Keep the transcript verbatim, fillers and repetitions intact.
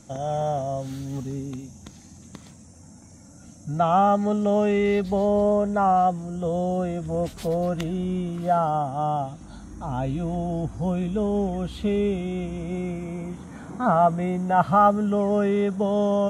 আমৃত। নাম লইব নাম লইব করিয়া আয়ু হইল শেষ। আমি নাম লইব